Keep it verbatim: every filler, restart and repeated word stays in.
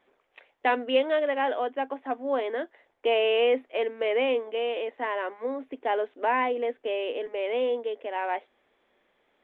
También agregar otra cosa buena, que es el merengue, esa la música, los bailes, que el merengue, que la